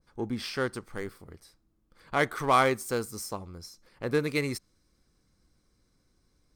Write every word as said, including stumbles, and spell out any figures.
will be sure to pray for it. I cried, says the psalmist. And then again he